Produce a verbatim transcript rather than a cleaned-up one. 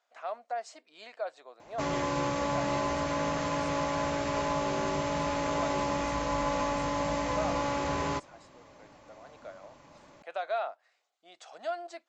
다음 달 십이 일까지거든요. 사십 원까지 된다고 하니까요. 게다가 이 전현직